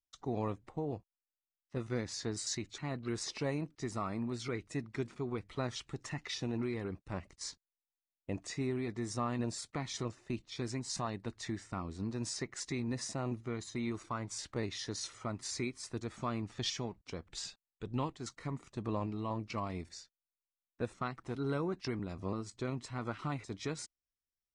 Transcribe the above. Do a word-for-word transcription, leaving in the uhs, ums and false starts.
Score of poor. The Versa's seat head restraint design was rated good for whiplash protection and rear impacts. Interior design and special features. Inside the two thousand sixteen Nissan Versa you'll find spacious front seats that are fine for short trips, but not as comfortable on long drives. The fact that lower trim levels don't have a height adjustment